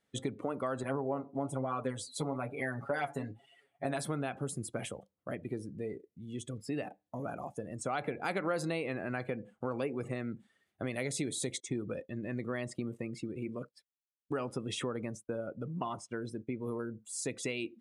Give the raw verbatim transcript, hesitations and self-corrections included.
There's good point guards, and every one, once in a while there's someone like Aaron Craft, and and that's when that person's special, right? Because they you just don't see that all that often. And so I could I could resonate and, and I could relate with him. I mean, I guess he was six two, but in, in the grand scheme of things, he he looked relatively short against the the monsters, the people who were six eight,